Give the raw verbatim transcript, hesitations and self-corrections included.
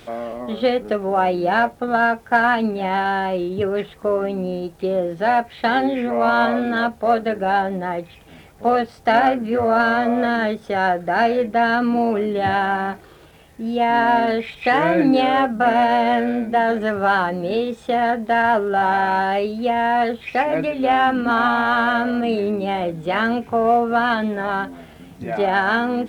że твоя плакania już konicie zaprzężłana podganać postawiła na siadaj damulia. Jeszcze nie będę z wami siadała, jeszcze dla mamy nie dziękowana. Dziękuję